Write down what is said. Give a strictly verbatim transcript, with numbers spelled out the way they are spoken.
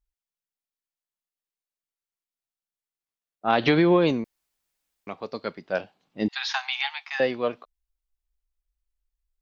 Ah, yo vivo en Guanajuato capital. Entonces San Miguel me queda igual.